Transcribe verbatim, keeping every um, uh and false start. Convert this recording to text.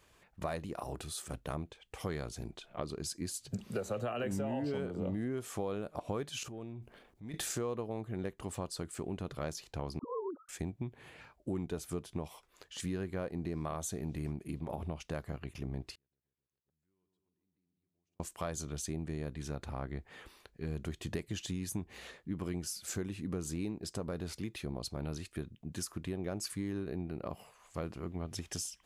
weil die Autos verdammt teuer sind. Also es ist das hatte Alex Mühe, ja auch schon gesagt. mühevoll, heute schon mit Förderung ein Elektrofahrzeug für unter dreißigtausend finden. Und das wird noch schwieriger in dem Maße, in dem eben auch noch stärker reglementiert. Preise, das sehen wir ja dieser Tage, äh, durch die Decke schießen. Übrigens völlig übersehen ist dabei das Lithium aus meiner Sicht. Wir diskutieren ganz viel, in den, auch weil irgendwann sich das